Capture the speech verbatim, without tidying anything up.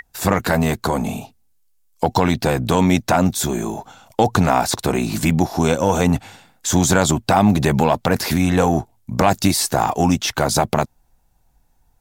Frkanie koní. Okolité domy tancujú. Okná, z ktorých vybuchuje oheň, sú zrazu tam, kde bola pred chvíľou blatistá ulička zaprat...